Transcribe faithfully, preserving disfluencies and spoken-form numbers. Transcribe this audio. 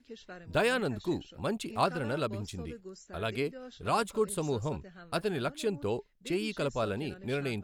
దయానంద్కు మంచి ఆదరణ లభించింది, అలాగే రాజ్కోట్ సమూహం అతని లక్ష్యంతో చేయి కలపాలని నిర్ణయించుకుంది.